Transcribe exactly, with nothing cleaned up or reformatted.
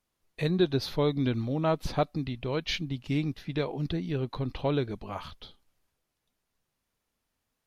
Ende des folgenden Monats hatten die Deutschen die Gegend wieder unter ihre Kontrolle gebracht.